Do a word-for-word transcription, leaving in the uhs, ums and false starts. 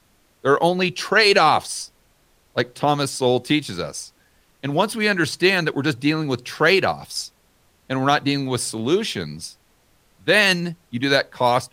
There are only trade-offs, like Thomas Sowell teaches us. And once we understand that we're just dealing with trade-offs and we're not dealing with solutions, then you do that cost